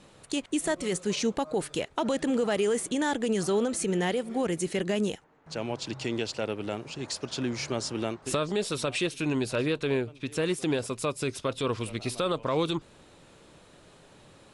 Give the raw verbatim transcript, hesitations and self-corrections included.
и соответствующей упаковки. Об этом говорилось и на организованном семинаре в городе Фергане. Совместно с общественными советами, специалистами Ассоциации экспортеров Узбекистана проводим